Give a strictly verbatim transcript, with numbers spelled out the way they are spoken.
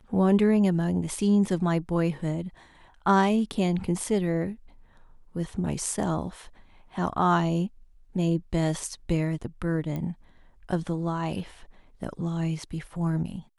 Wandering among the scenes of my boyhood, I can consider with myself how I may best bear the burden of the life that lies before me.